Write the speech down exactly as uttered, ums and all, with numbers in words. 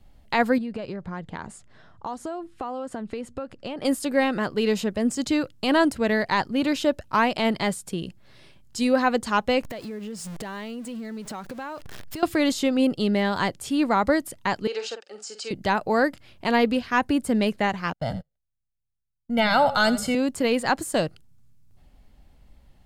wherever you get your podcasts. Also, follow us on Facebook and Instagram at Leadership Institute and on Twitter at Leadership I N S T. Do you have a topic that you're just dying to hear me talk about? Feel free to shoot me an email at t roberts at leadership institute dot org, and I'd be happy to make that happen. Now, on to today's episode.